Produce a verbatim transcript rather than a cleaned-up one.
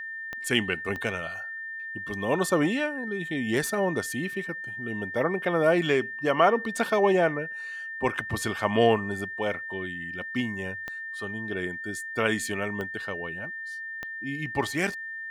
se inventó en Canadá. Y pues no, no sabía. Le dije, y esa onda, sí, fíjate, lo inventaron en Canadá y le llamaron pizza hawaiana porque pues el jamón es de puerco y la piña son ingredientes tradicionalmente hawaianos. Y, y por cierto,